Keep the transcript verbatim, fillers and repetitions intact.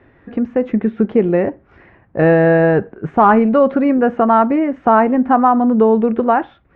Kimse çünkü su kirli. Ee, sahilde oturayım desen abi sahilin tamamını doldurdular.